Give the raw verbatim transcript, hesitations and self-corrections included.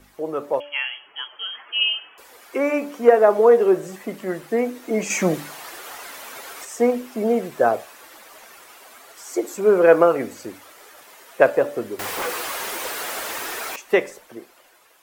pour ne pas... Et qui, à la moindre difficulté, échoue. C'est inévitable. Si tu veux vraiment réussir ta perte de poids, je t'explique.